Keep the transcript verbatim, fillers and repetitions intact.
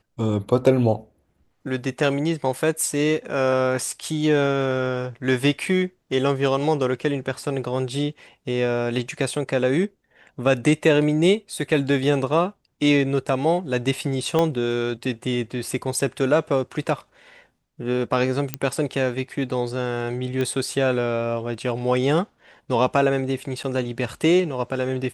Euh, pas tellement. Le déterminisme, en fait, c'est euh, ce qui, euh, le vécu et l'environnement dans lequel une personne grandit et euh, l'éducation qu'elle a eue va déterminer ce qu'elle deviendra et notamment la définition de, de, de- de ces concepts-là p- plus tard. Euh, par exemple, une personne qui a vécu dans un milieu social, euh, on va dire, moyen, n'aura pas la même définition de la liberté, n'aura pas la même